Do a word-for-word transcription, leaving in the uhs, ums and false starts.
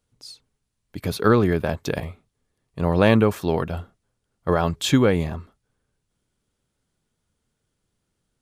because earlier that day, in Orlando, Florida, around two a.m.,